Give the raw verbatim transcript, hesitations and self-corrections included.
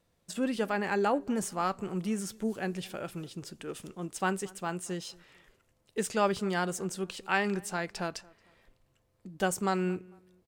Als würde ich auf eine Erlaubnis warten, um dieses Buch endlich veröffentlichen zu dürfen. Und zwanzig zwanzig ist, glaube ich, ein Jahr, das uns wirklich allen gezeigt hat, dass man